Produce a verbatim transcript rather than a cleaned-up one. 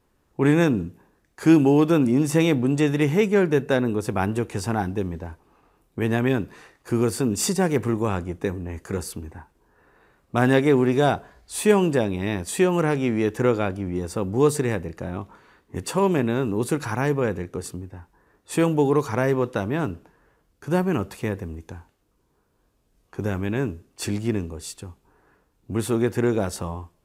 우리는 그 모든 인생의 문제들이 해결됐다는 것에 만족해서는 안 됩니다. 왜냐하면 그것은 시작에 불과하기 때문에 그렇습니다. 만약에 우리가 수영장에 수영을 하기 위해 들어가기 위해서 무엇을 해야 될까요? 처음에는 옷을 갈아입어야 될 것입니다. 수영복으로 갈아입었다면 그 다음엔 어떻게 해야 됩니까? 그 다음에는 즐기는 것이죠. 물속에 들어가서